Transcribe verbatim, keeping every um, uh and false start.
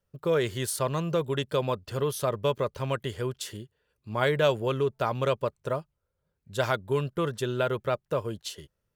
ଙ୍କ ଏହି ସନନ୍ଦଗୁଡ଼ିକ ମଧ୍ୟରୁ ସର୍ବପ୍ରଥମଟି ହେଉଛି ମାୟିଡ଼ାୱୋଲୁ ତାମ୍ରପତ୍ର, ଯାହା ଗୁଣ୍ଟୁର ଜିଲ୍ଲାରୁ ପ୍ରାପ୍ତ ହୋଇଛି ।